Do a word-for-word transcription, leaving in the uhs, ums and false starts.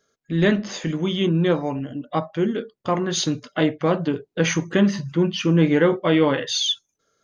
Llant tfelwiyin-nniḍen n Apple qqaren-asent iPad acu kan teddunt s unagraw iOS.